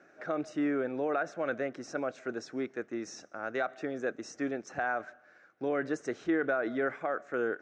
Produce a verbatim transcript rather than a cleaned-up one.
come to you. And Lord, I just want to thank you so much for this week, that these uh, the opportunities that these students have, Lord, just to hear about your heart for